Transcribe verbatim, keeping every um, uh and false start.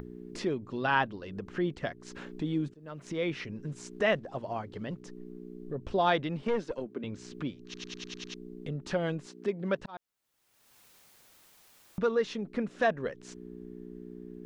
too gladly the pretext to use denunciation instead of argument, replied in his opening speech, in turn stigmatizing abolition Confederates